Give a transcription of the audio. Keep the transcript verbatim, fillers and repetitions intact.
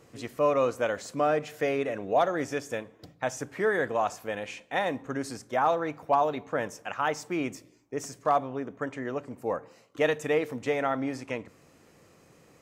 Gives you photos that are smudge, fade, and water resistant, has superior gloss finish, and produces gallery quality prints at high speeds. This is probably the printer you're looking for. Get it today from J and R Music and